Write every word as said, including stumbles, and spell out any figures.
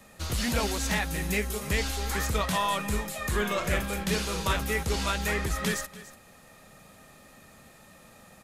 You know what's happening, nigga, nigga. It's the all new Rilla and Manila, my nigga. My name is Mister